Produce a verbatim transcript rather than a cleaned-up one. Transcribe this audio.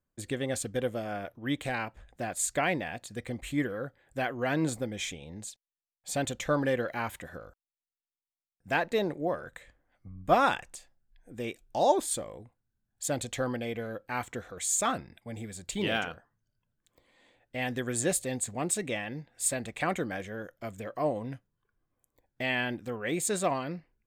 is giving us a bit of a recap that Skynet, the computer that runs the machines, sent a Terminator after her. That didn't work, but they also sent a Terminator after her son when he was a teenager. Yeah. And the Resistance, once again, sent a countermeasure of their own. And the race is on.